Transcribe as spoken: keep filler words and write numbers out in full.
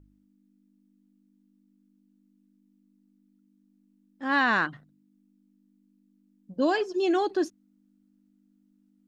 Ah, dois minutos.